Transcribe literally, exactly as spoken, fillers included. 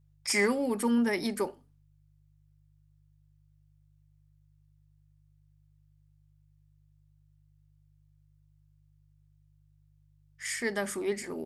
植物中的一种。是的，属于植物。